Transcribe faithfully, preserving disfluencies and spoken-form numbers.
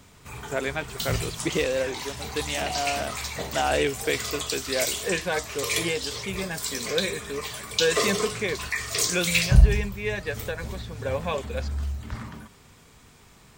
salen a chocar dos piedras, yo no tenía nada, nada de efecto especial. Exacto, y ellos siguen haciendo eso. Entonces siento que los niños de hoy en día ya están acostumbrados a otras